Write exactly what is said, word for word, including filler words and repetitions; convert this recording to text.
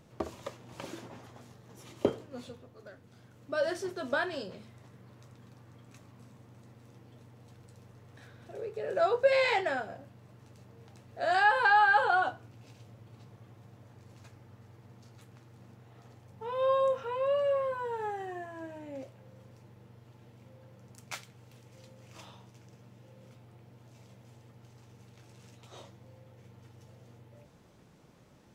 Let's just put it there. But this is the bunny. How do we get it open? Ah! Oh, hi!